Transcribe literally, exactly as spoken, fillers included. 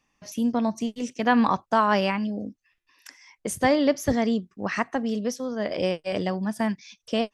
لابسين بناطيل كده مقطعة يعني، وستايل اللبس غريب. وحتى بيلبسوا آه، لو مثلا كاب